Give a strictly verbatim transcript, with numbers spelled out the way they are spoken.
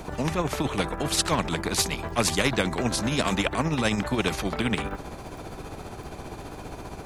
onwelvoeglik of skadelik is nie. As jy dink ons nie aan die aanlyn kode voldoen nie,